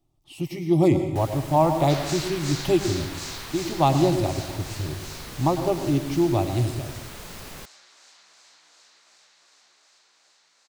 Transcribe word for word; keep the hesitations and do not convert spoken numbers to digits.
سُہ چھُ یِہوے واٹرفال ٹایپ چھُ سُہ یِتھٕے کٔنۍ یہِ چھُ واریاہ زیادٕ خوٗبصوٗرت مطلب ییٚتہِ چھُ واریاہ زیادٕ